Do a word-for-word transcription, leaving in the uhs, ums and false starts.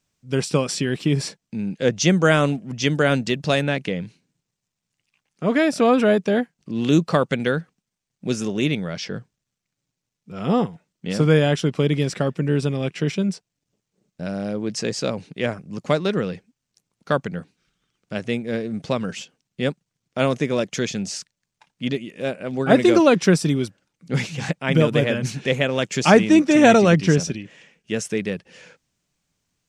they're still at Syracuse? Uh, Jim Brown Jim Brown did play in that game. Okay, so I was right there. Lou Carpenter was the leading rusher. Oh. Yeah. So they actually played against carpenters and electricians? Uh, I would say so. Yeah, quite literally. Carpenter. I think uh, and plumbers. Yep. I don't think electricians. You, uh, we're I think go. electricity was I know they had then. they had electricity. I think they had electricity. Yes, they did.